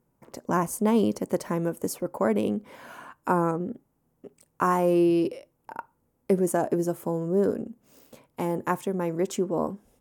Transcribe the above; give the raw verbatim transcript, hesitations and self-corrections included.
Last night, at the time of this recording, um, I it was a it was a full moon, and after my ritual,